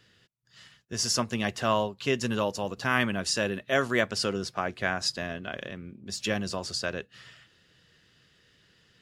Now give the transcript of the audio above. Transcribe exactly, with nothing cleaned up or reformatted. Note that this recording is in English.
This is something I tell kids and adults all the time, and I've said in every episode of this podcast, and, I, and Miss Jen has also said it.